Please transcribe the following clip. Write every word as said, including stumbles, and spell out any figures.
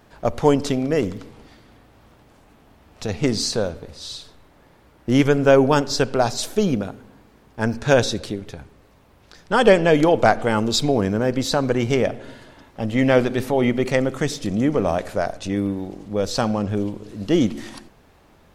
appointing me to his service, even though once a blasphemer and persecutor. Now, I don't know your background this morning. There may be somebody here, and you know that before you became a Christian, you were like that. You were someone who, indeed,